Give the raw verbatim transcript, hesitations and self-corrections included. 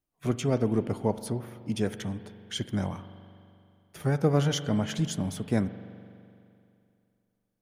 Wróciła do grupy chłopców i dziewcząt. Krzyknęła: twoja towarzyszka ma śliczną sukienkę.